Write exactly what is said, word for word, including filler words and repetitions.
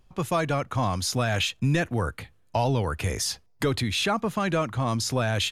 Shopify.com slash network, all lowercase. Go to Shopify.com slash